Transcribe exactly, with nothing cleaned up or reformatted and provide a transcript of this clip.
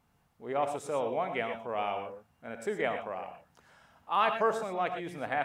We also sell a one gallon per hour and a two gallon per hour. I personally like using the half